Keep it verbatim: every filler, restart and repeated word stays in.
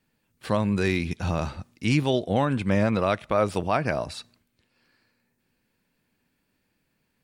from the uh, evil orange man that occupies the White House.